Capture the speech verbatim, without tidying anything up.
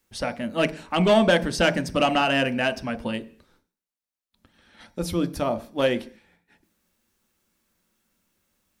second. Like, I'm going back for seconds, but I'm not adding that to my plate. That's really tough. Like,